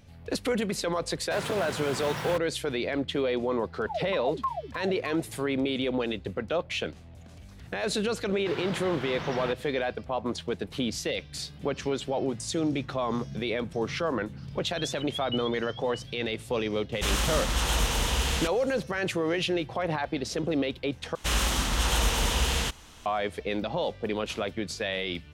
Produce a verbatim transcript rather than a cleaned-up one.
This proved to be somewhat successful. As a result, orders for the M two A one were curtailed, and the M three Medium went into production. Now, this was just going to be an interim vehicle while they figured out the problems with the T six, which was what would soon become the M four Sherman, which had a seventy-five millimeter, of course, in a fully rotating turret. Now, Ordnance Branch were originally quite happy to simply make a turret in the hull, pretty much like you'd say